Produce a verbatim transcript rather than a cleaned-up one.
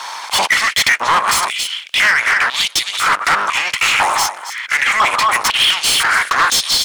He clutched it nervously, tearing out a light with her burned hands, and hurried into the inside glasses.